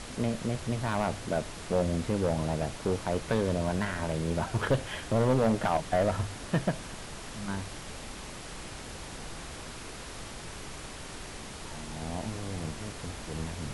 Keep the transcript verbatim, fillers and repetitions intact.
ไม่ไม่ไม่ทราบว่าแบบวงชื่อวงอะไรแบบครูไฟเตอร์ในวันหน้าอะไรอย่างนี้บ้างมันว่าวงเก่าไปเปล่ามาอ๋อเออไม่คุ้นๆนะ